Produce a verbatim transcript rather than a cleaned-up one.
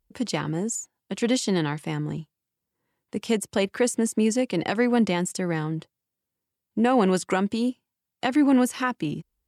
Pajamas, a tradition in our family. The kids played Christmas music and everyone danced around. No one was grumpy. Everyone was happy,